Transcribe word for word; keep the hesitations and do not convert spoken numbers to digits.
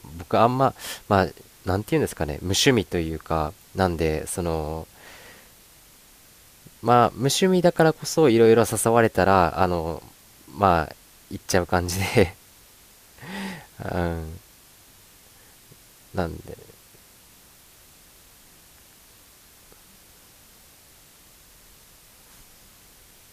僕あんま、まあ、なんていうんですかね、無趣味というか、なんで、その、まあ、無趣味だからこそいろいろ誘われたら、あの、まあ、行っちゃう感じで、うん、なんで、